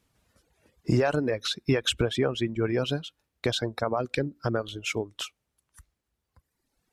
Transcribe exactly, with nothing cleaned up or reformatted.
Hi ha renecs i expressions injurioses que s'encavalquen amb els insults.